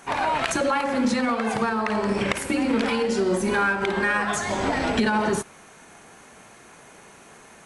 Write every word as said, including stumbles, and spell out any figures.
to life in general as well. And speaking of angels, you know, I would not get off this